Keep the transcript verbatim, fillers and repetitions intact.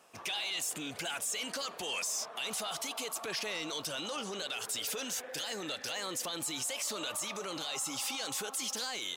Geilsten Platz in Cottbus. Einfach Tickets bestellen unter null achtzig fünf, drei dreiundzwanzig, sechshundertsiebenunddreißig, vierundvierzig drei.